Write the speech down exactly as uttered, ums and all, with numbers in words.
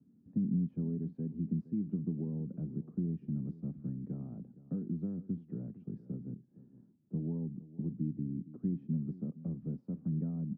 I think Nietzsche later said he conceived of the world as the creation of a suffering God. Or Zarathustra actually says it. The world would be the creation of, the su of a suffering God